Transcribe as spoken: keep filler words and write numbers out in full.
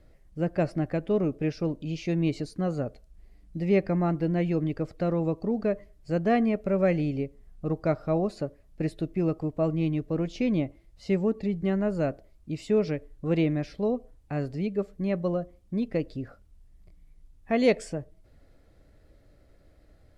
заказ на которую пришел еще месяц назад. Две команды наемников второго круга задание провалили. Рука хаоса приступила к выполнению поручения всего три дня назад, и все же время шло, а сдвигов не было никаких. «Алекса!»